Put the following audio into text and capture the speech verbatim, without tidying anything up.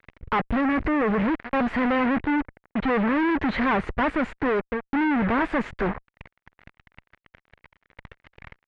आपलं नातं एवढे खराब झाले आहे की जेव्हा मी तुझ्या आसपास असतो तेव्हा मी उदास असतो.